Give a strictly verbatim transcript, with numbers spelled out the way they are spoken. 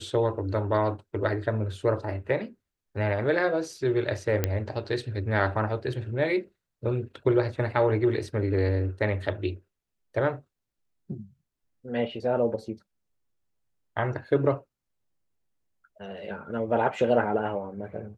الصور قدام بعض، كل واحد يكمل الصورة بتاعت التاني. احنا هنعملها بس بالأسامي، يعني أنت حط اسم في دماغك وأنا أحط اسم في دماغي، وانت- كل واحد فينا يحاول يجيب الاسم اللي التاني مخبيه. تمام؟ ماشي، سهلة وبسيطة. عندك خبرة؟ آه يعني أنا ما بلعبش غيرها على قهوة عامة.